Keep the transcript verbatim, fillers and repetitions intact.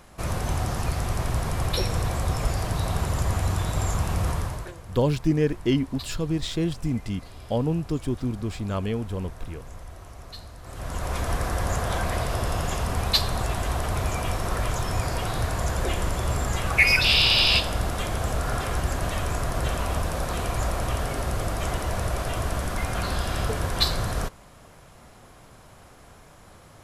দশ দিনের এই উৎসবের শেষ দিনটি অনন্ত চতুর্দশী নামেও জনপ্রিয়।